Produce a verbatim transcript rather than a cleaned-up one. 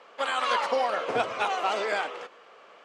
Out of the corner. Look at that.